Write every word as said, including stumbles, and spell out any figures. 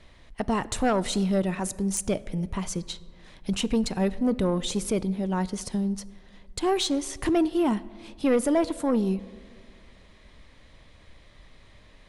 About twelve she heard her husband's step in the passage, and tripping to open the door, she said in her lightest tones, "Tertius, come in here. Here is a letter for you."